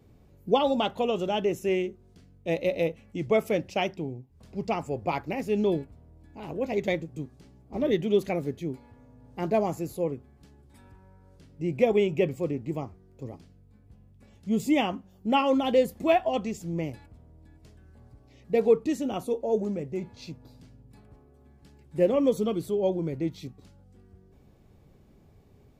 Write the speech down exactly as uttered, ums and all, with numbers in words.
One woman called us the other day say, eh, eh, eh, your boyfriend tried to put her for back. And I say, no. Ah, what are you trying to do? I know they do those kind of a too. And that one says, sorry. The girl we ain't get before they give her to them. You see them? Now, now they spoil all these men. They go teaching us so all women, they cheap. They don't know so not be so all women, they cheap.